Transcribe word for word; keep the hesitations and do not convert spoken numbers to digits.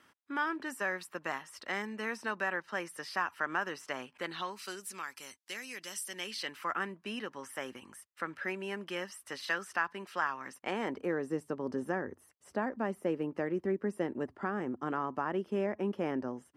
Mom deserves the best, and there's no better place to shop for Mother's Day than Whole Foods Market. They're your destination for unbeatable savings. From premium gifts to show-stopping flowers and irresistible desserts. Start by saving thirty-three percent with Prime on all body care and candles.